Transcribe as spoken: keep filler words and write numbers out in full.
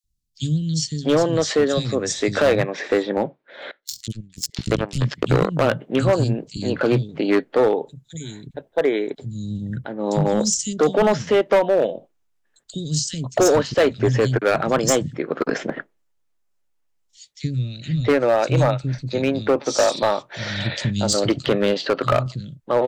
日本の政治も、日本の政治もそうですし、海外の政治もしてるんですけど、まあ、日本に限って言うと、やっぱり、あの、どこの政党も、こう押したいっていう政党があまりないっていうことですね。っていうのは、今、自民党とか、まあ、あの、立憲民主党とか、まあ、